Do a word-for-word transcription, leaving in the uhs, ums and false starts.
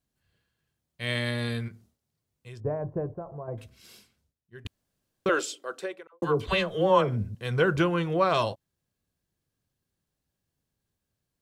And his dad said something like, your others are taking over plant one, and they're doing well.